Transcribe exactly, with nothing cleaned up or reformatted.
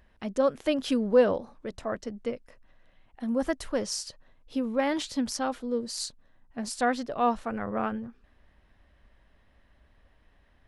"I don't think you will," retorted Dick, and with a twist, he wrenched himself loose and started off on a run.